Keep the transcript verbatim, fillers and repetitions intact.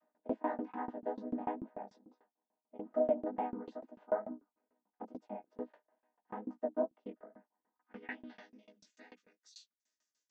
They found half a dozen men present, including the members of the firm, a detective, and the bookkeeper. A young man named Fredericks.